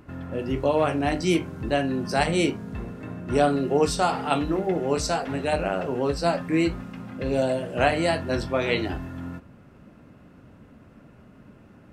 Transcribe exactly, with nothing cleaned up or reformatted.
di bawah Najib dan Zahid yang rosak U M N O, rosak negara, rosak duit uh, rakyat dan sebagainya.